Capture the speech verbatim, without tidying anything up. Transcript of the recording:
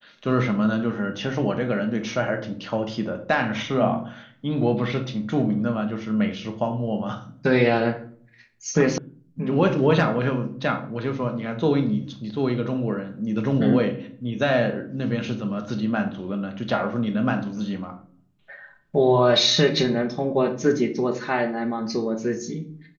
就是什么呢？就是其实我这个人对吃还是挺挑剔的，但是啊，英国不是挺著名的嘛，就是美食荒漠嘛。对呀，所以说，我嗯我想我就这样，我就说，你看，作为你你作为一个中国人，你的中国嗯。胃，你在那边是怎么自己满足的呢？就假如说你能满足自己吗？我是只能通过自己做菜来满足我自己。